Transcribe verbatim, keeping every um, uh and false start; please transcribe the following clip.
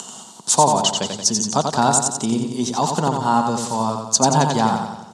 Vorwort sprechen zu diesem Podcast, den ich aufgenommen habe vor zweieinhalb Jahren.